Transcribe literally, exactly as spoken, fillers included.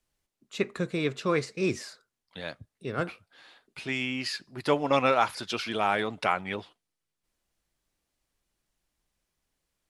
chip cookie of choice is. Yeah. You know? Please, we don't want to have to just rely on Daniel.